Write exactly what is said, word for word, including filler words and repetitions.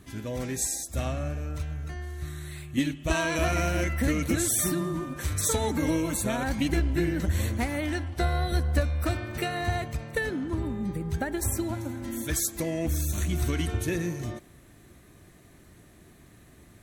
Dans les stalles, il paraît que dessous son gros habit de bure, elle porte coquettement des bas de soie. Feston, frivolité,